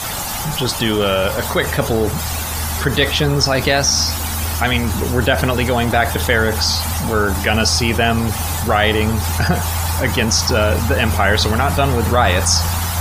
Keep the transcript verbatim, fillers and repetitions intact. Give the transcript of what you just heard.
just do a, a quick couple predictions, I guess. I mean, we're definitely going back to Ferrix. We're gonna see them rioting against uh, the Empire, so we're not done with riots.